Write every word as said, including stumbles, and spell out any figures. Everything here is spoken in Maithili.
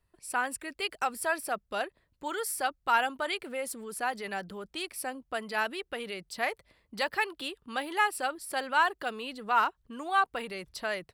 सांस्कृतिक अवसरसब पर पुरुषसब पारम्परिक वेशभूषा जेना धोतीक सङ्ग पंजाबी पहिरैत छथि जखन कि महिलासब सलवार कमीज वा नूआ पहिरैत छथि।